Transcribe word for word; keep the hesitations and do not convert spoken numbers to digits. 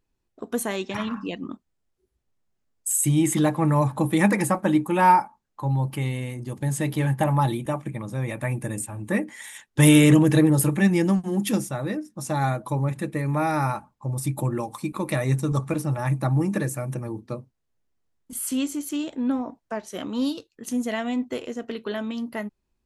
o Pesadilla en el infierno. Sí, sí la conozco. Fíjate que esa película como que yo pensé que iba a estar malita porque no se veía tan interesante, pero me terminó sorprendiendo mucho, ¿sabes? O sea, como este tema como psicológico que hay estos dos personajes está muy interesante, me gustó. Sí, sí, sí, no, parce, a mí sinceramente esa película me encantó.